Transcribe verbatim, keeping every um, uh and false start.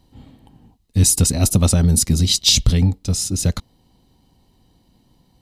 ist das Erste, was einem ins Gesicht springt. Das ist ja